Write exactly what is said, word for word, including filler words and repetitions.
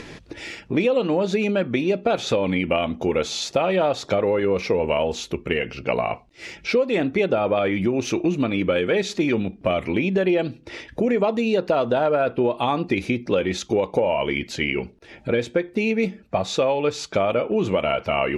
Liela nozīme bija personībām, kuras stājās karojošo valstu priekšgalā. Šodien piedāvāju jūsu uzmanībai vēstījumu par līderiem, kuri vadīja tā dēvēto antihitlerisko koalīciju, respektīvi pasaules kara uzvarētāju